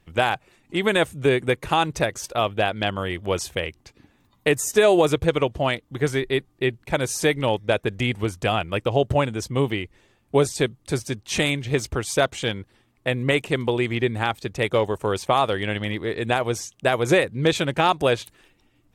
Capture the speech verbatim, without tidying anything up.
that, even if the, the context of that memory was faked, it still was a pivotal point because it, it, it kind of signaled that the deed was done. Like, the whole point of this movie was to just to change his perception and make him believe he didn't have to take over for his father. You know what I mean? And that was that was it. Mission accomplished.